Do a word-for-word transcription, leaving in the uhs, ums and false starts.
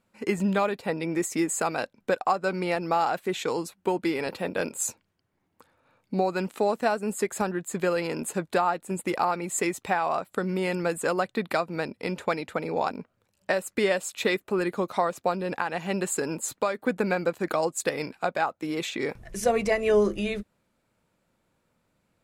is not attending this year's summit, but other Myanmar officials will be in attendance. More than four thousand six hundred civilians have died since the army seized power from Myanmar's elected government in twenty twenty-one. S B S chief political correspondent Anna Henderson spoke with the member for Goldstein about the issue. Zoe Daniel, you've